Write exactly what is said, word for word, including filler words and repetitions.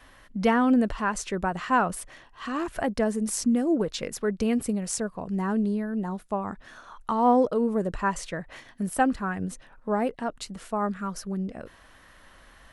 Down in the pasture by the house, half a dozen snow witches were dancing in a circle, now near, now far, all over the pasture, and sometimes right up to the farmhouse window.